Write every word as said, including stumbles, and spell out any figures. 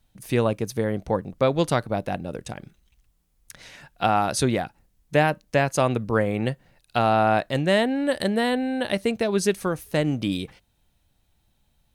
feel like it's very important, but we'll talk about that another time. Uh, so yeah, that that's on the brain. Uh, and then and then I think that was it for Fendi.